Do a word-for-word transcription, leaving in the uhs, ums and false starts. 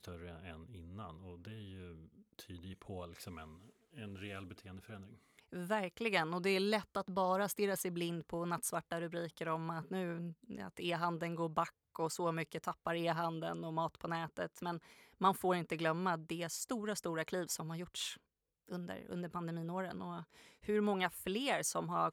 större än innan. Och det är ju, tyder ju på liksom en, en rejäl beteendeförändring. Verkligen, och det är lätt att bara stirra sig blind på nattsvarta rubriker om att nu att e-handeln går back och så mycket tappar e-handeln och mat på nätet. Men man får inte glömma det stora, stora kliv som har gjorts under, under pandeminåren och hur många fler som har